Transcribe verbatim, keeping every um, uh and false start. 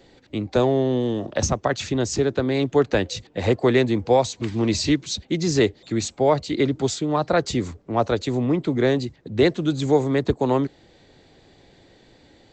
Então, essa parte financeira também é importante, é recolhendo impostos para os municípios e dizer que o esporte ele possui um atrativo, um atrativo muito grande dentro do desenvolvimento econômico.